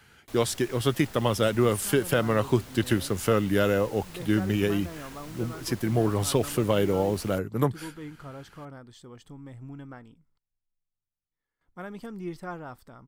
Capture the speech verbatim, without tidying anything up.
Jag ska, och så tittar man så här, du har femhundrasjuttio tusen följare och du är med i, de sitter i morgonsoffer varje dag och sådär. Men de... منم یکم دیرتر رفتم.